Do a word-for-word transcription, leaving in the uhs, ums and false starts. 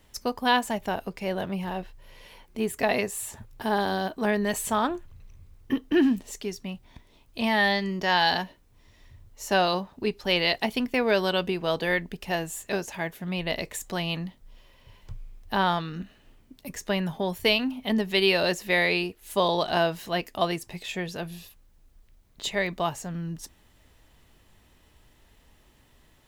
school class, I thought, okay, let me have these guys uh, learn this song. Excuse me. And uh, so we played it. I think they were a little bewildered because it was hard for me to explain um, explain the whole thing. And the video is very full of like all these pictures of cherry blossoms